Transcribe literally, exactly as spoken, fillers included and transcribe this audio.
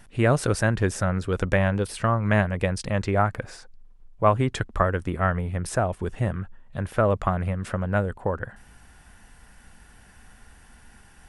He also sent his sons with a band of strong men against Antiochus, while he took part of the army himself with him, and fell upon him from another quarter.